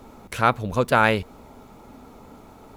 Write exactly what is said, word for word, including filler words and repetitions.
ครับผมเข้าใจ